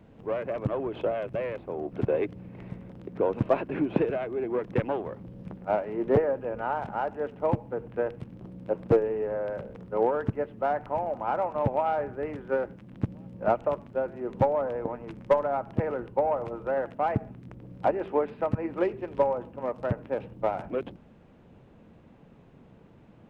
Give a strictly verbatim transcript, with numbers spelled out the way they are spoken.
Right, have an oversized asshole today, because if I do sit, I really worked them over. Uh, you did, and I, I just hope that uh, that the uh, the word gets back home. I don't know why these. Uh, I thought that your boy, when you brought out Taylor's boy, was there fighting. I just wish some of these Legion boys come up there and testify. But